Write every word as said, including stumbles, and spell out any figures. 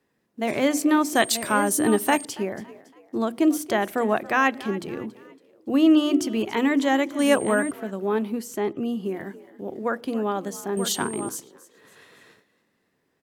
There is no such cause and effect here. Look instead for what God can do. We need to be energetically at work for the one who sent me here, working while the sun shines.